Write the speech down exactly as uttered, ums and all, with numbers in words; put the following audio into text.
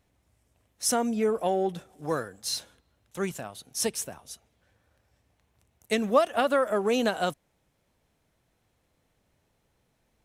some year old words, three thousand, six thousand. In what other arena of